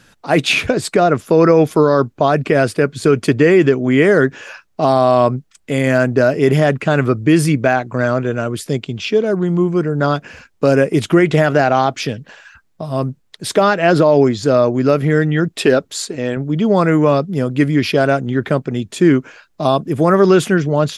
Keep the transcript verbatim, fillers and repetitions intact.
I just got a photo for our podcast episode today that we aired. Um, and uh, it had kind of a busy background, and I was thinking, should I remove it or not? But uh, it's great to have that option. Um, Scott, as always, uh, we love hearing your tips, and we do want to, uh, you know, give you a shout out in your company too. Uh, if one of our listeners wants